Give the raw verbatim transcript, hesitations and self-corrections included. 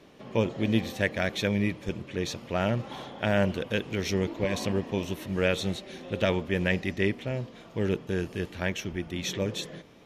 But we need to take action. We need to put in place a plan, and uh, there's a request and proposal from residents that that would be a ninety-day plan, where the, the tanks would be desludged.